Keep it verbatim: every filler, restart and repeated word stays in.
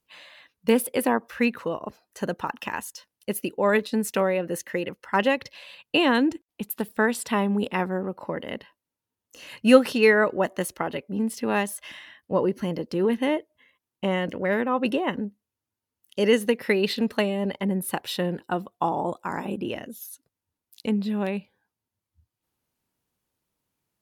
This is our prequel to the podcast. It's the origin story of this creative project, and it's the first time we ever recorded. You'll hear what this project means to us, what we plan to do with it, and where it all began. It is the creation plan and inception of all our ideas. Enjoy.